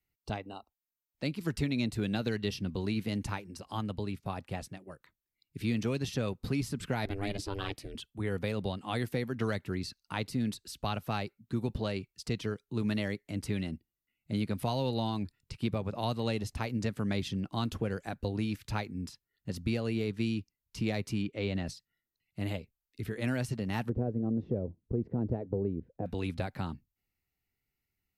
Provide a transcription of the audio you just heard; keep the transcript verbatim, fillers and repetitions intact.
tighten up. Thank you for tuning in to another edition of Believe in Titans on the Believe Podcast Network. If you enjoy the show, please subscribe and rate us on iTunes. We are available on all your favorite directories, iTunes, Spotify, Google Play, Stitcher, Luminary, and TuneIn. And you can follow along to keep up with all the latest Titans information on Twitter at Believe Titans. That's B L E A V T I T A N S. And hey, if you're interested in advertising on the show, please contact Believe at Believe dot com.